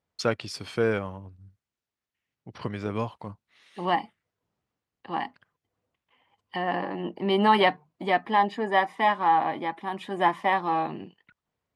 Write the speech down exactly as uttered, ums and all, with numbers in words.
Ça qui se fait en aux premiers abords, quoi. Ouais, ouais. Hem, mais non, il y a il y a plein de choses à faire, heu, il y a plein de choses à faire, hem